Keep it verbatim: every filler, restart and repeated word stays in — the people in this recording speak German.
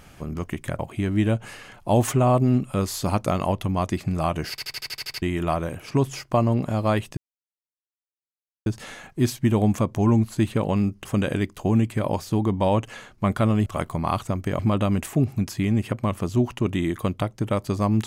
In Wirklichkeit auch hier wieder aufladen. Es hat einen automatischen Ladeschluss, die Ladeschlussspannung erreicht ist, ist wiederum verpolungssicher und von der Elektronik her auch so gebaut, man kann noch nicht drei Komma acht Ampere auch mal damit Funken ziehen. Ich habe mal versucht, die Kontakte da zusammen